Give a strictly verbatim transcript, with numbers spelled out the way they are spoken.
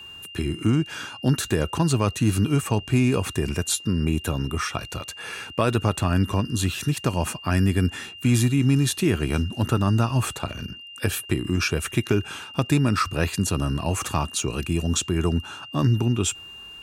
FPÖ und der konservativen ÖVP auf den letzten Metern gescheitert. Beide Parteien konnten sich nicht darauf einigen, wie sie die Ministerien untereinander aufteilen. FPÖ-Chef Kickl hat dementsprechend seinen Auftrag zur Regierungsbildung an Bundes